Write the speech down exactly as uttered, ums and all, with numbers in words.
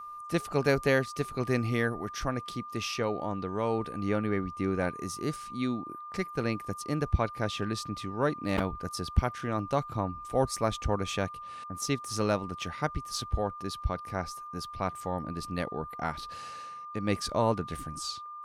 difficult out there, it's difficult in here. We're trying to keep this show on the road, and the only way we do that is if you click the link that's in the podcast you're listening to right now that says patreon.com forward slash Tortoise Shack, and see if there's a level that you're happy to support this podcast, this platform, and this network at. It makes all the difference.